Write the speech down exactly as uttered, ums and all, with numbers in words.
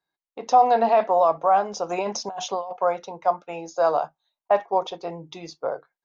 Ytong and Hebel are brands of the international operating company Xella, headquartered in Duisburg.